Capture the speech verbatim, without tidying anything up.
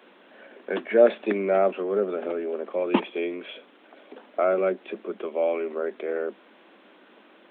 adjusting knobs, or whatever the hell you want to call these things, I like to put the volume right there.